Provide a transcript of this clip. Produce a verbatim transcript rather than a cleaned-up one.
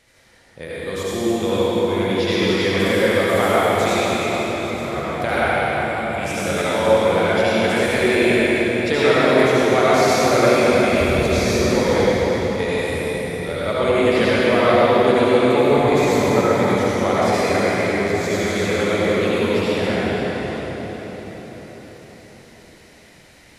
Eh, lo spunto, come dicevo, che non serve a fare così, a vista della corda, la cinque stelle, c'è una ragione sul quale sicuramente non si sente poi eh, la politica c'è per trovare la corda di loro, che sono una ragione sul quale si è anche le posizioni della politica.